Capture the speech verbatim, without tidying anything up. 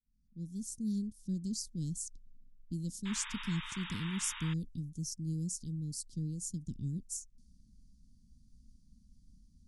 Will this land furthest west be the first to capture the inner spirit of this newest and most curious of the arts?